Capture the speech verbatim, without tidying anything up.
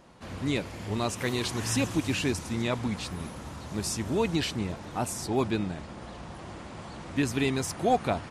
Нет, у нас, конечно, все путешествия необычные, но сегодняшнее особенное. Без время скока